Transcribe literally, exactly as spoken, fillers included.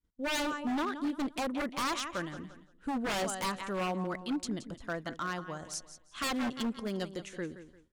Why, not even Edward Ashburnham, who was, after all, more intimate with her than I was, had an inkling of the truth.